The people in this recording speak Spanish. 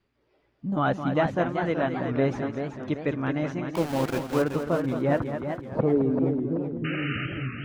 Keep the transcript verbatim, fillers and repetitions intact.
No así las armas de la nobleza, que permanecen como recuerdo familiar sobreviviente.